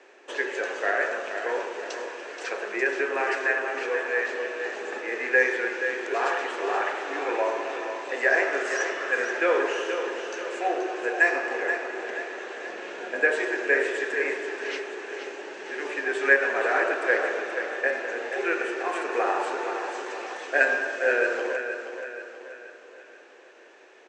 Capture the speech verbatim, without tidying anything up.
stukjes aan elkaar en aan elkaar komen. Het gaat er weer een dun laagje net overheen. Weer die laser, laagjes voor laagjes, urenlang. En je eindigt met een doos vol met nanopoeder. En daar zit het beestje zit in. Die hoef je dus alleen nog maar uit te trekken. En het poeder dus af te blazen. En uh, uh,